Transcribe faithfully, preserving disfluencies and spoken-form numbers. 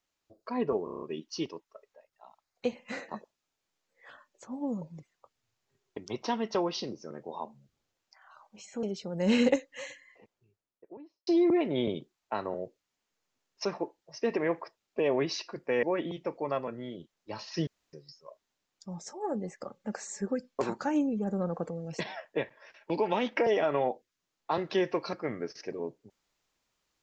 北海道でいちい取ったみたいえ、な。多そうなんですか。分めちゃめちゃ美味しいんですよね、ご飯も。美味しそうでしょうね。美味しい上に、あの、そういうホホスピタリティも良くて、美味しくて、すごいいいとこなのに、安いんですよ、実は。あ、そうなんですか。なんかすごい僕、高い宿なのかと思いました。いや、僕毎回、あの、アンケート書くんですけど、